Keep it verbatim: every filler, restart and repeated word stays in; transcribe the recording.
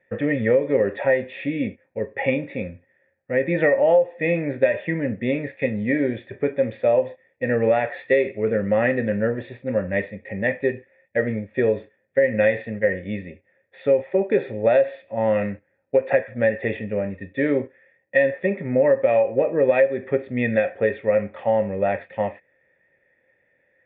doing yoga or Tai Chi or painting, right? These are all things that human beings can use to put themselves in a relaxed state where their mind and their nervous system are nice and connected. Everything feels very nice and very easy. So focus less on what type of meditation do I need to do, and think more about what reliably puts me in that place where I'm calm, relaxed, confident.